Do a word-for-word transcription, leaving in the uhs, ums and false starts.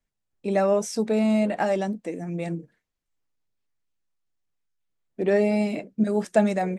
Y la voz súper adelante también. Pero eh, me gusta a mí también.